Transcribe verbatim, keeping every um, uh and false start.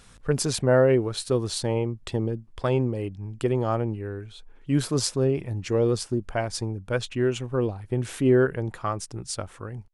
Princess Mary was still the same timid, plain maiden, getting on in years, uselessly and joylessly passing the best years of her life in fear and constant suffering.